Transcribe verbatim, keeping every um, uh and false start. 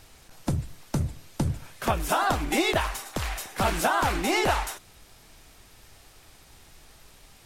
감사합니다. 감사합니다.